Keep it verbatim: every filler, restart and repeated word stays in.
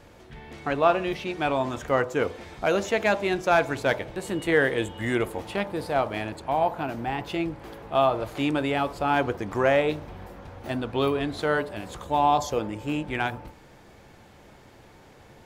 All right, a lot of new sheet metal on this car too. All right, let's check out the inside for a second. This interior is beautiful. Check this out, man. It's all kind of matching uh, the theme of the outside with the gray and the blue inserts, and it's cloth, so in the heat, you're not